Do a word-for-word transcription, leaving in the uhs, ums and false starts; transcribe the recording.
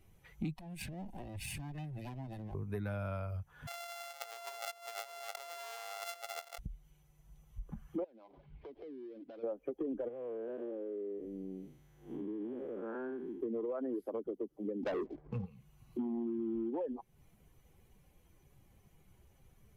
y con sus eh, zonas, digamos, de, lo, de la... Bueno, yo estoy encargado, yo estoy encargado de ver eh, en urbano y desarrollo socioambiental. Y bueno,